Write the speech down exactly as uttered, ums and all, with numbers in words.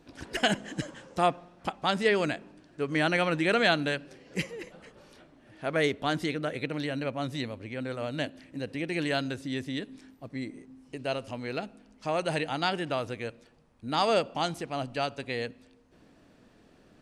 තා පන්සියයි ඕනේ. මේ යන ගමන දිගටම යන්න. හැබැයි පන්සිය එකටම ලියන්න එපා පන්සියම අපිට කියන්න වෙලාවක් නැහැ. ඉතින් ටික ටික ලියන්න සිය සිය අපි එදාට හමු වෙලා කවදා හරි අනාගත දවසක නව පන්සිය පනස් ජාතකයේ